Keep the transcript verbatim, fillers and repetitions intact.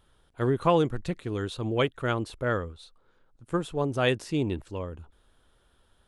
I recall in particular some white-crowned sparrows, the first ones I had seen in Florida.